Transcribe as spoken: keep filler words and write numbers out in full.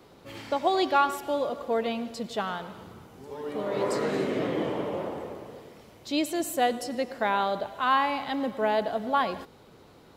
The Holy Gospel according to John. Glory to you. Jesus said to the crowd, "I am the bread of life.